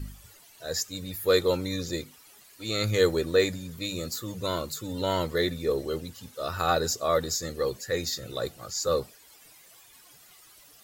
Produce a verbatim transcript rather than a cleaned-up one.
That's Stevie Fuego Music. We in here with Lady V and Too Gone Too Long Radio, where we keep the hottest artists in rotation, like myself.